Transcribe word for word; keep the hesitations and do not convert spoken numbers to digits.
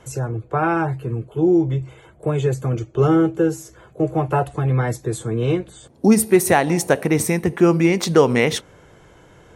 passear no parque, no clube, com a ingestão de plantas, com contato com animais peçonhentos. O especialista acrescenta que o ambiente doméstico